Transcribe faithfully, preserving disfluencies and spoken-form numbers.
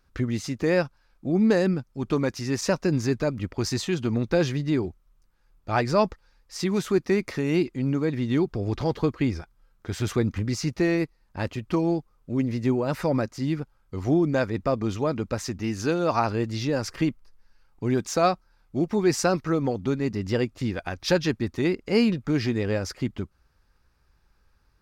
publicitaires ou même automatiser certaines étapes du processus de montage vidéo. Par exemple, si vous souhaitez créer une nouvelle vidéo pour votre entreprise, que ce soit une publicité, un tuto ou une vidéo informative, vous n'avez pas besoin de passer des heures à rédiger un script. Au lieu de ça, vous pouvez simplement donner des directives à ChatGPT et il peut générer un script.